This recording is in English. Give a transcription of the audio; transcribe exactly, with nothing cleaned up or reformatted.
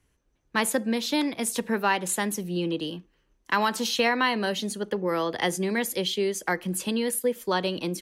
My submission is to provide a sense of unity. I want to share my emotions with the world as numerous issues are continuously flooding into